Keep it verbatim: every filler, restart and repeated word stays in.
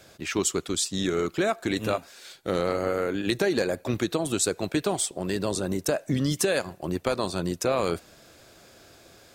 les choses soient aussi euh, claires, que l'État, mmh. euh, l'État, il a la compétence de sa compétence. On est dans un État unitaire, on n'est pas dans un État... Euh,